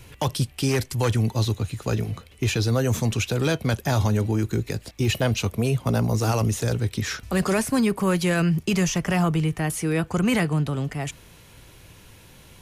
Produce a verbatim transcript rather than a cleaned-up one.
akikért vagyunk azok, akik vagyunk. És ez egy nagyon fontos terület, mert elhanyagoljuk őket. És nem csak mi, hanem az állami szervek is. Amikor azt mondjuk, hogy idősek rehabilitációja, akkor mire gondolunk el?